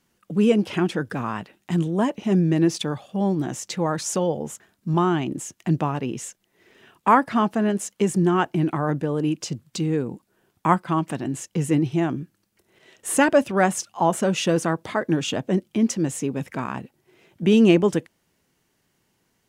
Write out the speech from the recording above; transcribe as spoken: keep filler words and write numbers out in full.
we encounter God and let Him minister wholeness to our souls, minds, and bodies. Our confidence is not in our ability to do. Our confidence is in Him. Sabbath rest also shows our partnership and intimacy with God, being able to